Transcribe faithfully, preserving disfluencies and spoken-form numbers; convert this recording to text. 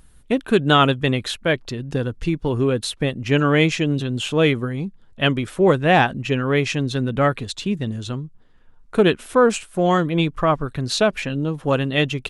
It could not have been expected that a people who had spent generations in slavery, and before that generations in the darkest heathenism, could at first form any proper conception of what an educated